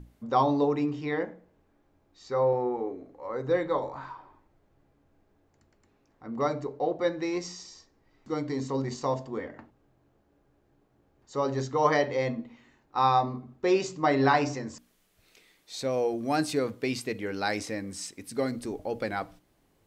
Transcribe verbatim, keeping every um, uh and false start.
downloading here. So uh, there you go. I'm going to open this. I'm going to install this software. So I'll just go ahead and um, paste my license. So once you have pasted your license, it's going to open up